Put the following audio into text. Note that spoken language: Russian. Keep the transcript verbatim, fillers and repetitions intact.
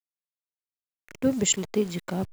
любишь ли ты ди каприо